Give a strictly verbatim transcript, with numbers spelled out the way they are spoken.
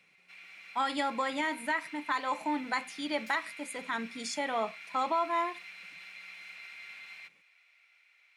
آیا باید زخم فلاخن و تیر بخت ستمپیشه را تاب آورد؟